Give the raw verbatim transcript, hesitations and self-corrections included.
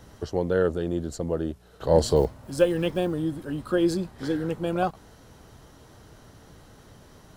First one there if they needed somebody also. Is that your nickname? Are you are you crazy? Is that your nickname now?